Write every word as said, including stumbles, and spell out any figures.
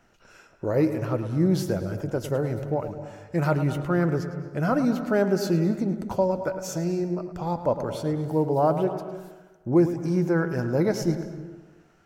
right? And how to use them. I think that's very important. And how to use parameters. And how to use parameters so you can call up that same pop-up or same global object with either a legacy